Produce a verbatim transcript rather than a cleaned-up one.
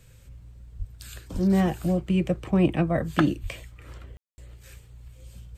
And that will be the point of our beak.